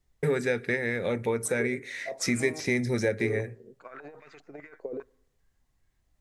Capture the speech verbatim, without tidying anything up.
हो जाते हैं और बहुत सारी अपन चीजें चेंज हो जाती है। कॉलेज में अपन सोचते थे कि कॉलेज